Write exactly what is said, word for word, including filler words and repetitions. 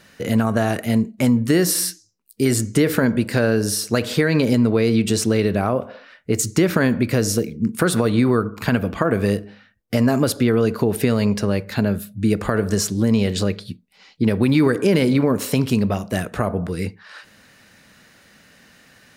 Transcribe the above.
and all that. And, and this is different because like hearing it in the way you just laid it out, it's different because like, first of all, you were kind of a part of it. And that must be a really cool feeling to like kind of be a part of this lineage. Like, you, you know, when you were in it, you weren't thinking about that probably.